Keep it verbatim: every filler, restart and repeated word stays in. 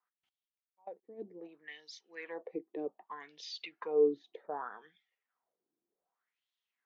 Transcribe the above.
Gottfried Leibniz later picked up on Stucco's term.